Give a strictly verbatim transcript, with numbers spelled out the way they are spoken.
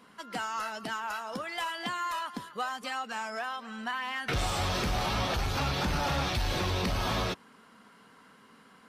Gaga, ooh la la, what's your bad romance?